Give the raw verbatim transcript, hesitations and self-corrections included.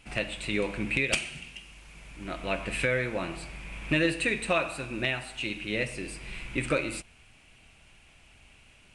attached to your computer, not like the furry ones. Now there's two types of mouse G P Ss. You've got your